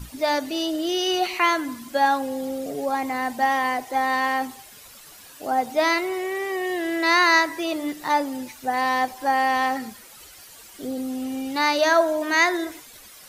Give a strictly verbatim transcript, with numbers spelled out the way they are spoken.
به حبا ونباتا وجنات ألفافا إن يوم